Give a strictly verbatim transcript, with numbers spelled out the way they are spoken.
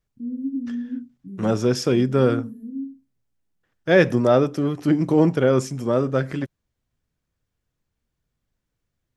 Uhum. Mas essa aí da. Uhum. É, do nada tu, tu encontra ela, assim, do nada dá aquele